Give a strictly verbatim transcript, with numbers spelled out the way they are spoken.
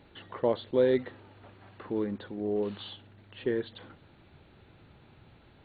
cross leg, pulling towards chest,